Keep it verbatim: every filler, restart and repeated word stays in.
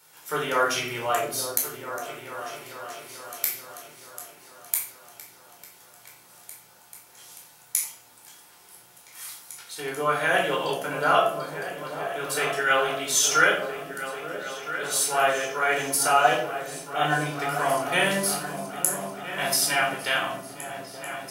for the R G B lights. For the R G B, R G B, R G B, R G B. So you go ahead, you'll open it up, you'll take your L E D strip, you'll slide it right inside underneath the chrome pins and snap it down.